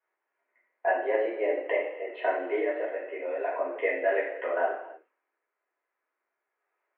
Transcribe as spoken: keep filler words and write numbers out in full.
Al día siguiente, Echandía se retiró de la contienda electoral.